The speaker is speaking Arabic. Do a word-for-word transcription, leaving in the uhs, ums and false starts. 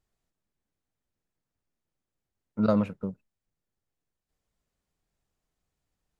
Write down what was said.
لا ما شفتوش.